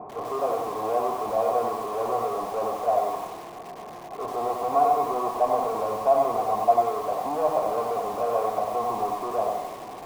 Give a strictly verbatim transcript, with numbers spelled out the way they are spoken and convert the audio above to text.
Apertura del programa, que la hora del programa de Gonzalo Chávez. En este marco estamos realizando una campaña educativa para darle a la educación financiera